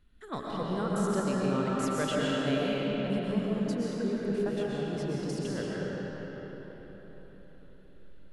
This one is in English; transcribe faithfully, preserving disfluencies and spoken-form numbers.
Alt had not studied the expression of pain, and had been able to agree with perfection when easily disturbed.